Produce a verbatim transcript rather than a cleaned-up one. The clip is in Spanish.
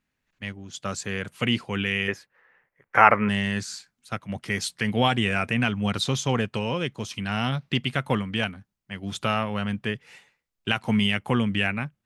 Me gusta hacer frijoles, carnes, o sea, como que es- tengo variedad en almuerzos, sobre todo de cocina típica colombiana. Me gusta, obviamente, la comida colombiana.